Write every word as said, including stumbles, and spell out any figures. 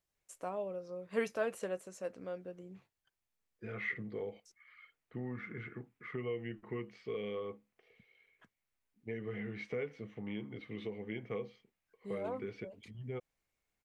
Star oder so. Harry Styles ist ja letzte Zeit immer in Berlin. Ja, stimmt auch. Du, ich, ich, ich will mal mir kurz äh, mehr über Harry Styles informieren, jetzt wo du es auch erwähnt hast, weil Ja, der ist ja ja. Berliner.